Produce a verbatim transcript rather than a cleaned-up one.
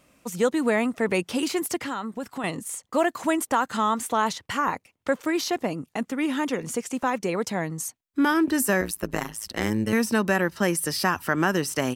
you'll be wearing for vacations to come with Quince. Go to quince.com slash pack for free shipping and three sixty-five day returns. Mom deserves the best, and there's no better place to shop for Mother's Day